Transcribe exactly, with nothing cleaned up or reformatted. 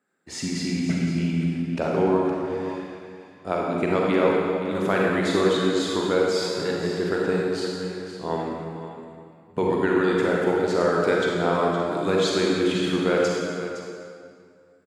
C C T V dot org. Uh, we can help you out, you know, finding resources for vets and, and different things. Um, but we're going to really try to focus our attention now on legislative issues for vets.